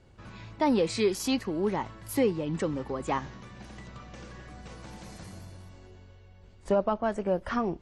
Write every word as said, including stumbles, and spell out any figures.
但也是稀土污染最严重的国家。主要包括这个抗